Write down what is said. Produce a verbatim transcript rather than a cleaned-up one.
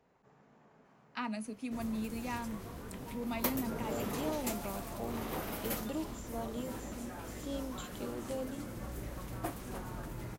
อ่านหนังสือพิมพ์วันนี้หรือยังรู้ไหมเรื่องนั้นกลายเป็นเรื่อง Он и вдруг свалился. Семечки удали.